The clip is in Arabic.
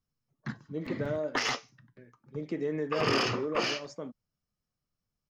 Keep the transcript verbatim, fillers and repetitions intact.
لينكد ده لينكد ان ده بيقولوا عليه اصلا